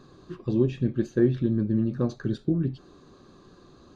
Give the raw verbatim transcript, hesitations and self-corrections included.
озвученный представителями Доминиканской Республики.